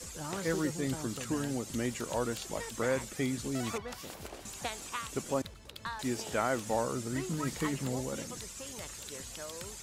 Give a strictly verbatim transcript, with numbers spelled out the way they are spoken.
everything from touring with major artists like Brad Paisley and to playing his dive bars or even the occasional wedding.